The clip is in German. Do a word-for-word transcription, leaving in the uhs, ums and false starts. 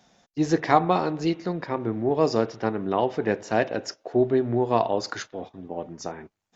Diese Kamba-Ansiedlung Kambe-Mura sollte dann im Laufe der Zeit als Kobe-Mura ausgesprochen worden sein.